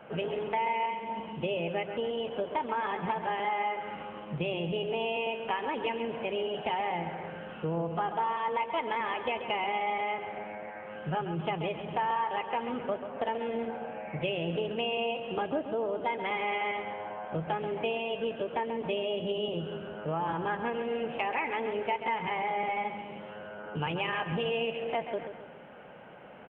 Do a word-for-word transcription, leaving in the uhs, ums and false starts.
वित्त देवकी सुत माधव देहि मे कनयं श्रीश रूपबालक नायक वंशविस्तारकं पुत्रं देहि मे मधुसूदन सुतं देहि सुतं देहि त्वामहं शरणं गतः मयाभीष्टसुत